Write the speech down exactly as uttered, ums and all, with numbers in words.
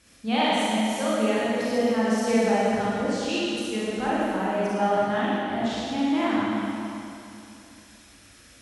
Yes, and Sylvia, who stood how to steer by the compass, she can steer the butterfly as well at night as she can now.